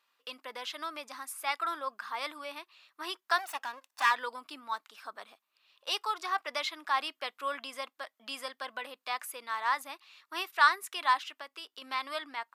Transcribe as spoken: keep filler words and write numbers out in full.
इन प्रदर्शनों में जहां सैकड़ों लोग घायल हुए हैं, वहीं कम से कम चार लोगों की मौत की खबर है। एक और जहां प्रदर्शनकारी पेट्रोल डीजल पर डीजल पर बढ़े टैक्स से नाराज हैं, वहीं फ्रांस के राष्ट्रपति इमैनुएल मैक्रों